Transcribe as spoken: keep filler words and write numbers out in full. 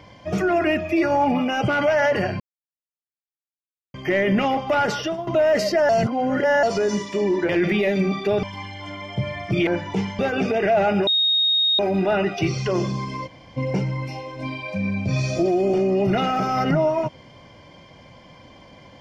Floreció una primavera que no pasó de ser una aventura. El viento y el del verano marchito. Una